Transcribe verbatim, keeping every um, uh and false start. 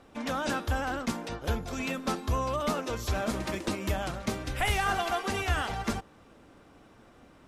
Signora ta, încuiem acolo și-ar învecheia. Hei, alo, România!